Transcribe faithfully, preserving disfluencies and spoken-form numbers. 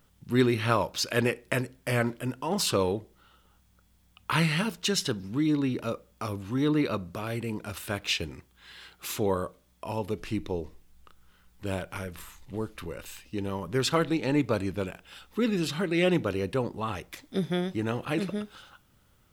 really helps. And it and and and also, I have just a really a, a really abiding affection for all the people that I've worked with. You know, there's hardly anybody that I, really there's hardly anybody I don't like. Mm-hmm. You know, I mm-hmm.